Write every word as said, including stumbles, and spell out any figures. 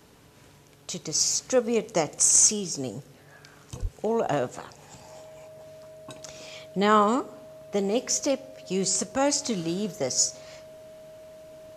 to distribute that seasoning all over. Now, the next step, you're supposed to leave this